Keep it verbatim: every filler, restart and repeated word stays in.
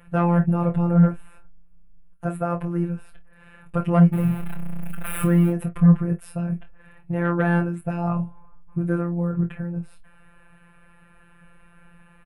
Thou art not upon earth, as thou believest, but lightning, free its appropriate sight, ne'er ran as thou, who thitherward returnest.